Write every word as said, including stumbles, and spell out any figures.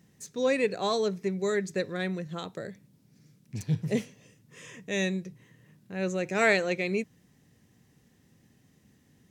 exploited all of the words that rhyme with Hopper. And I was like, all right, like I need